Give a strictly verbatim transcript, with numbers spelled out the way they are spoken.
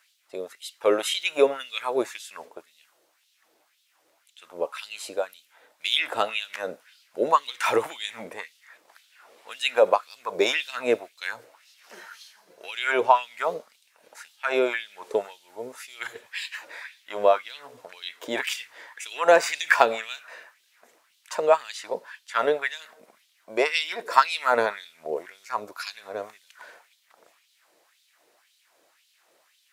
지금 별로 실익이 없는 걸 하고 있을 수는 없거든요. 저도 막 강의 시간이 매일 강의하면 몸한 걸 다뤄보겠는데 언젠가 막 한번 매일 강의해 볼까요? 월요일 화엄경, 화요일 뭐 도모부금, 수요일 유마경 뭐 이렇게 이렇게 그래서 원하시는 강의만 청강하시고 저는 그냥 매일 강의만 하는 뭐 이런 삶도 가능은 합니다.